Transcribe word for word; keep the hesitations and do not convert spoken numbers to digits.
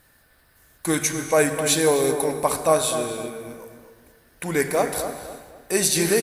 que tu ne peux pas y toucher, euh, qu'on partage euh, tous les quatre. Et je dirais